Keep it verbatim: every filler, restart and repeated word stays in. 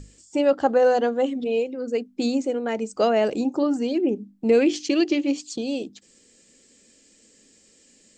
Sim, meu cabelo era vermelho, usei piercing no nariz igual ela. Inclusive, meu estilo de vestir,